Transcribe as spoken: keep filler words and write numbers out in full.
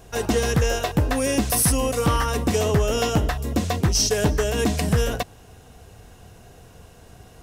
عجلة وبسرعة جوا وشبكها